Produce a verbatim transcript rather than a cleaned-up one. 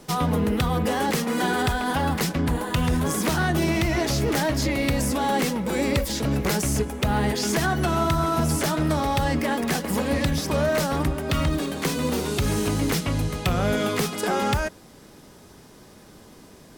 Много вина. Звонишь в ночи своим бывшим, просыпаешься вновь со мной, как так вышло.